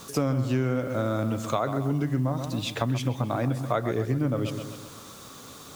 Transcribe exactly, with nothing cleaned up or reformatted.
Dann hier äh, eine Fragerunde gemacht. Ich kann mich noch an eine Frage erinnern, aber ich